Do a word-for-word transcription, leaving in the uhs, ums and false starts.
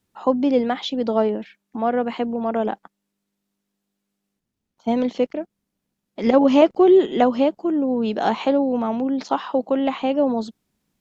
حبي للمحشي بيتغير، مرة بحبه مرة لأ. فاهم الفكرة؟ لو هاكل لو هاكل ويبقى حلو ومعمول صح وكل حاجة ومظبوط،